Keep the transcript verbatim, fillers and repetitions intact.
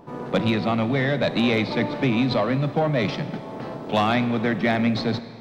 But he is unaware that E A six Bs are in the formation, flying with their jamming system.